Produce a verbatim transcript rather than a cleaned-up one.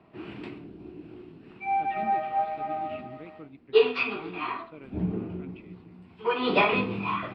Facendo ciò stabilisce un record di prestazioni nella storia del football francese.